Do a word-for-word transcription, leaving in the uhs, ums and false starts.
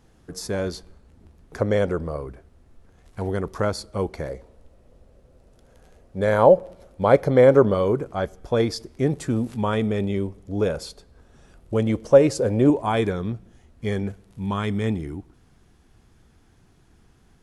It says Commander Mode, and we're going to press OK. Now, my Commander Mode I've placed into my menu list. When you place a new item in my menu,